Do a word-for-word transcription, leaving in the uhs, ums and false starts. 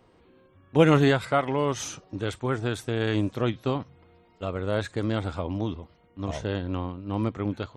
Buenos días, Carlos. Después de este introito, la verdad es que me has dejado mudo. No oh. sé, no, no me preguntes